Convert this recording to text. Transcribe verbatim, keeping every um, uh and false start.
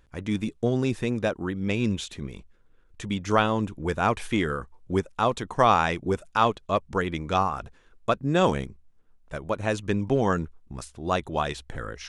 I do the only thing that remains to me, to be drowned without fear, without a cry, without upbraiding God, but knowing that what has been born must likewise perish.